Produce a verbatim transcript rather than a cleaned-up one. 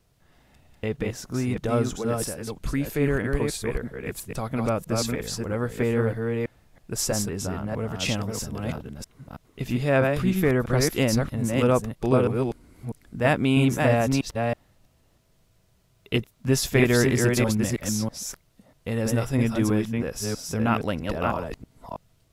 It basically it does what it says. Pre-fader and post-fader. It's talking about this fader, whatever fader the send is on, whatever channel the send is on. If you have a pre-fader pressed in and it's lit up blue, that means that it this fader is its own mix. It has nothing to do with this. They're not linking it out.